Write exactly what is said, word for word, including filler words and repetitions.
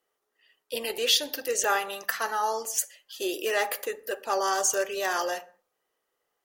In addition to designing canals, he erected the Palazzo Reale.